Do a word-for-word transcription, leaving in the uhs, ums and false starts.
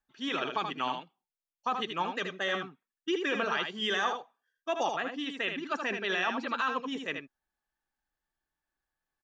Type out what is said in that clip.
พี่เหรอหรือความผิดน้องความผิดน้องเต็มๆพี่เตือนมาหลายทีแล้วก็บอกให้พี่เซ็นพี่ก็เซ็นไปแล้วไม่ใช่มาอ้างว่าพี่เซ็น